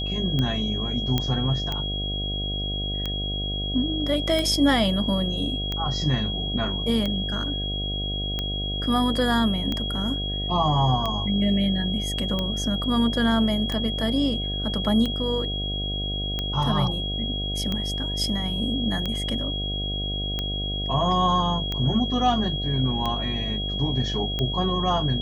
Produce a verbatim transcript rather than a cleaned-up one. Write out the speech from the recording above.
県内は移動されました？ん大体市内の方に、あ、市内の方。なるほど。で、なんか、熊本ラーメンとかああ、有名なんですけど、その熊本ラーメン食べたり、あと馬肉を食べあに行ったりしました。市内なんですけど。あ、ああ、熊本ラーメンというのは、えーと、どうでしょう。他のラーメン